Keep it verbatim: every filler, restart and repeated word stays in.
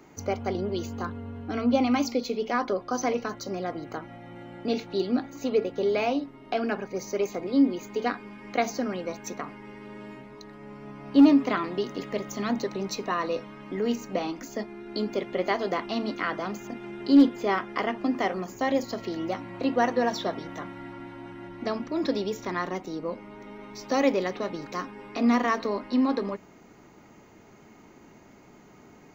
esperta linguista, ma non viene mai specificato cosa lei faccia nella vita. Nel film si vede che lei è una professoressa di linguistica presso un'università. In entrambi il personaggio principale, Louise Banks, interpretato da Amy Adams, inizia a raccontare una storia a sua figlia riguardo alla sua vita. Da un punto di vista narrativo, Storia della tua vita è narrato in modo molto